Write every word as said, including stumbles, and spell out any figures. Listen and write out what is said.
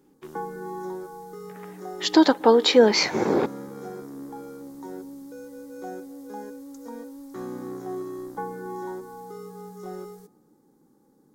Что так получилось?